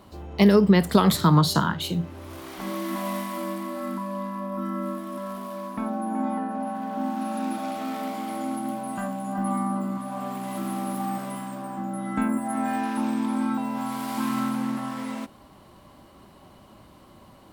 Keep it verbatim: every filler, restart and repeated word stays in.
En ook met klankschaalmassage.